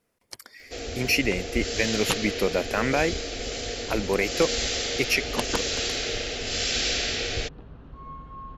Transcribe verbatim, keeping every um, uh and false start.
Incidenti vennero subito da Tambay, Alboreto e Cecotto.